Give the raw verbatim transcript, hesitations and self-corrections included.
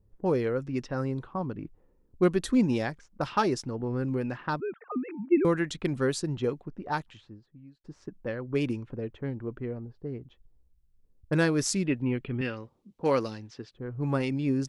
foyer of the Italian comedy, where between the acts the highest noblemen were in the habit of coming in order to converse and joke with the actresses who used to sit there waiting for their turn to appear on the stage. And I was seated near Camille, Coraline's sister, whom I amused